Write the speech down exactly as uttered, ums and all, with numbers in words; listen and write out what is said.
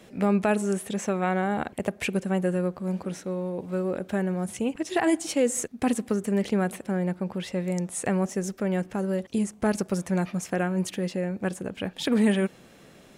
Byłam bardzo zestresowana. Etap przygotowania do tego konkursu był pełen emocji. Chociaż, ale dzisiaj jest bardzo pozytywny klimat panuje na konkursie, więc emocje zupełnie odpadły i jest bardzo pozytywna atmosfera, więc czuję się bardzo dobrze. Szczególnie, że